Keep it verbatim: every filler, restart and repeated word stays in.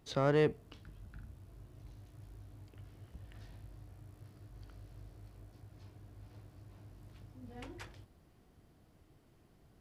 सारे